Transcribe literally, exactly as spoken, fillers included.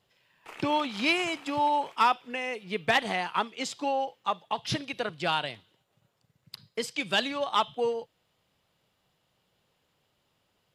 तो ये जो आपने ये बेड है, हम इसको अब ऑक्शन की तरफ जा रहे हैं। इसकी वैल्यू आपको